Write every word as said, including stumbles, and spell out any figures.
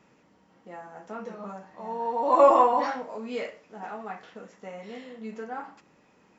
ya I don't want people ya then weird like all my clothes there then you don't know